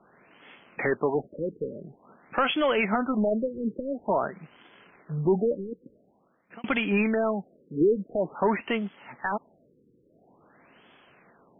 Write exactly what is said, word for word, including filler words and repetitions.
paperless typing, personal eight hundred number and cell phone, Google Apps, company email, WordPress hosting, app